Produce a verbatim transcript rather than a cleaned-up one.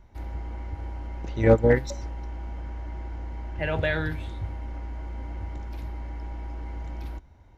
Pedo bears. Pedo bears.